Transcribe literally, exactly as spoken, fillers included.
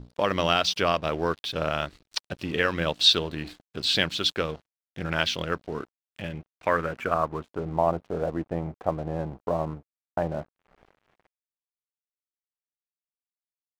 part of my last job, I worked uh, at the airmail facility at San Francisco International Airport. And part of that job was to monitor everything coming in from China.